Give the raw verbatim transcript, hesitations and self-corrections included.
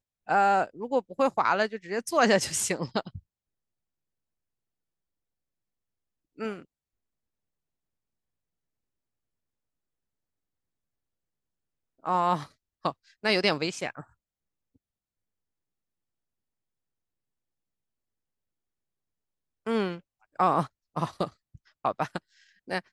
呃，如果不会滑了，就直接坐下就行了。嗯，哦，好，那有点危险了。嗯，哦哦，好吧，那